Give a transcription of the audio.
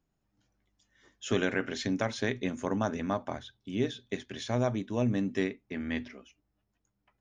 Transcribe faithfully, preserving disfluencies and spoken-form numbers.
Suele representarse en forma de mapas y es expresada habitualmente en metros.